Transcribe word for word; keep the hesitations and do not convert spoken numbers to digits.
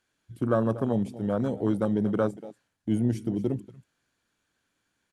bir türlü anlatamamıştım yani. O yüzden beni biraz üzmüştü bu durum.